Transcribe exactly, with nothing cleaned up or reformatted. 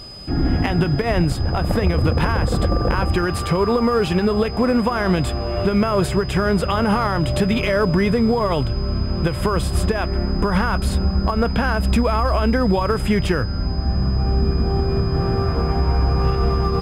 And the bend's a thing of the past. After its total immersion in the liquid environment, the mouse returns unharmed to the air-breathing world. The first step, perhaps, on the path to our underwater future.